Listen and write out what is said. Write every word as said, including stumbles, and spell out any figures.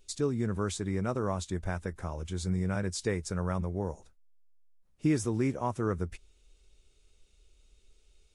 Still University and other osteopathic colleges in the United States and around the world. He is the lead author of the